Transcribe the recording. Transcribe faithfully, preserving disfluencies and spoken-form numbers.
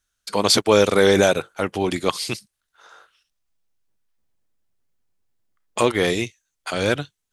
O no se puede revelar al público. Ok, a ver.